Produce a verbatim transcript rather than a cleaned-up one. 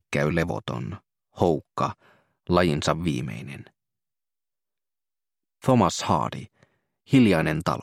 käy levoton, houkka, lajinsa viimeinen. Thomas Hardy, Hiljainen talo.